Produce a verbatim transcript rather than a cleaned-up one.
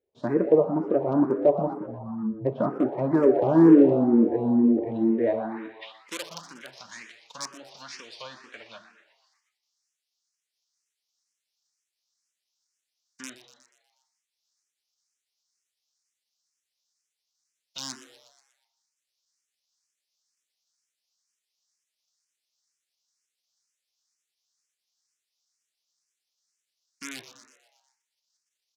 صحيح كده في مصر يا عم جبتها في مصر ما كانتش أحسن حاجة وكمان ال ال ال يعني الكورة في مصر مش أحسن حاجة، الكورة في مصر ماشية وسايط وكلام ده. مم. مم. مم.